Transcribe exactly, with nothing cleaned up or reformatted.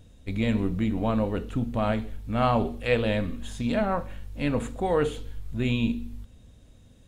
again, will be one over two pi, now L M C R, and of course, the